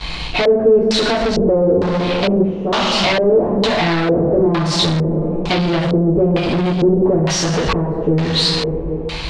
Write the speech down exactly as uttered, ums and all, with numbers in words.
Hercules took up his bow, and he shot arrow after arrow at the monster, and left him dead in the green grass of the pastures.